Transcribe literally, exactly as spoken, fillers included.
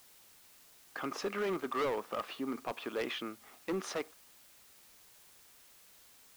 Considering the growth of human population, insect